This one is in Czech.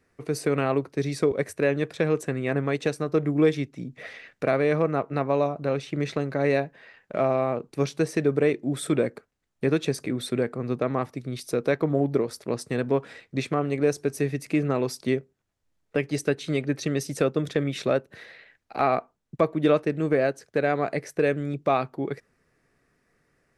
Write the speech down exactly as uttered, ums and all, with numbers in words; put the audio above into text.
profesionálů, kteří jsou extrémně přehlcený a nemají čas na to důležitý. Právě jeho Navala další myšlenka je uh, tvořte si dobrý úsudek. Je to český úsudek, on to tam má v té knížce, to je jako moudrost vlastně, nebo když mám někde specifické znalosti, tak ti stačí někdy tři měsíce o tom přemýšlet a pak udělat jednu věc, která má extrémní páku,